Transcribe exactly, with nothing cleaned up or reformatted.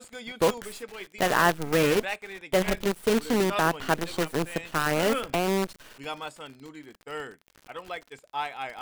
books that I've read that have been sent to me by publishers and suppliers, and we got my son Nudie the third. I don't like this I I